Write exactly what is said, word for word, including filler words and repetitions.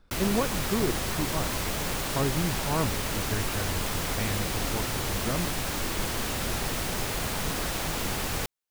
And what good to us are these harmless but very careless bands of horses and drums?